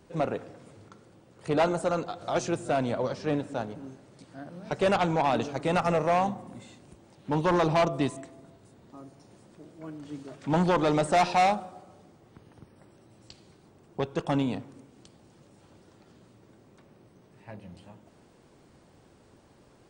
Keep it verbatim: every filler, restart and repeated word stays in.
تمرق خلال مثلا عشر ثانية أو عشرين ثانية. حكينا عن المعالج، حكينا عن الرام، منظر للهارد ديسك، منظر للمساحة والتقنية. حجم صح؟